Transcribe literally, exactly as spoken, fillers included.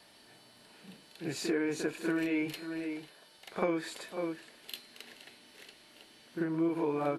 a series of three post removal of